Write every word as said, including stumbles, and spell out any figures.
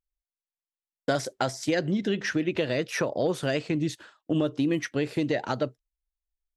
dass ein sehr niedrigschwelliger Reiz schon ausreichend ist, um eine dementsprechende Adaptation